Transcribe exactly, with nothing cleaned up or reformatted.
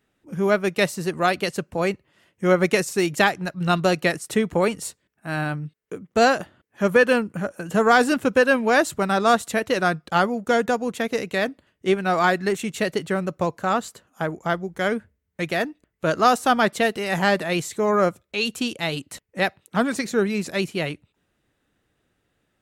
Whoever guesses it right gets a point. Whoever gets the exact n- number gets two points. Um, but Forbidden, Horizon Forbidden West, when I last checked it, and I, I will go double check it again, even though I literally checked it during the podcast, I, I will go again. But last time I checked it, it had a score of eighty-eight. Yep, one hundred sixty reviews, eighty-eight.